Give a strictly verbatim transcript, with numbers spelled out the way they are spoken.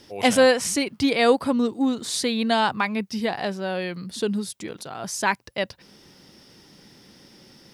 Altså, se, de er jo kommet ud senere, mange af de her altså, øhm, sundhedsstyrelser, og sagt, at